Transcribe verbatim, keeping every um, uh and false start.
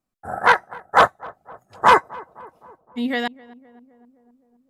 Can you hear that?